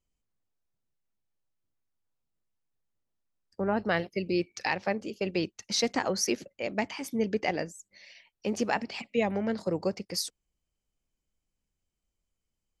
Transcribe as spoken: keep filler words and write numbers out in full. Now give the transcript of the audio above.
ونقعد مع في البيت. عارفه انت في البيت الشتاء او الصيف بتحس ان البيت ألذ. انت بقى بتحبي عموما خروجاتك الص...